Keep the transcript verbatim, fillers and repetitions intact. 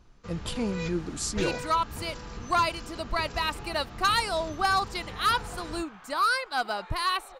and Kane knew Lucille. He drops it right into the breadbasket of Kyle Welch, an absolute dime of a pass.